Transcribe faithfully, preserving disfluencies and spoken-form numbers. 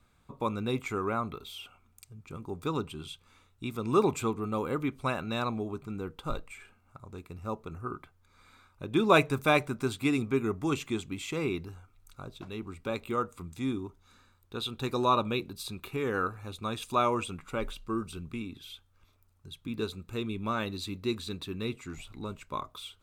up on the nature around us. In jungle villages, even little children know every plant and animal within their touch, how they can help and hurt. I do like the fact that this getting bigger bush gives me shade, hides a neighbor's backyard from view, doesn't take a lot of maintenance and care, has nice flowers and attracts birds and bees. This bee doesn't pay me mind as he digs into nature's lunchbox.